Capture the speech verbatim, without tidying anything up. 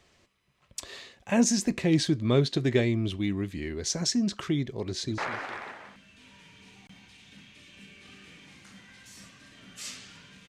As is the case with most of the games we review, Assassin's Creed Odyssey